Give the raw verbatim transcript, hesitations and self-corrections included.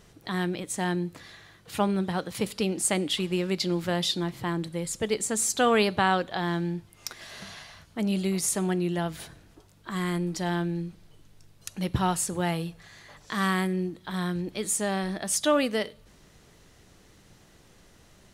Um, it's um, from about the fifteenth century, the original version I found of this. But it's a story about um, when you lose someone you love and um, they pass away. And um, it's a, a story that